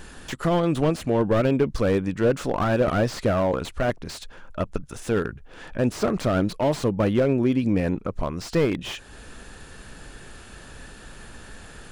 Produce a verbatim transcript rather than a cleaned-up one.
Mister Collins once more brought into play the dreadful eye to eye scowl as practised up at the Third, and sometimes also by young leading men upon the stage.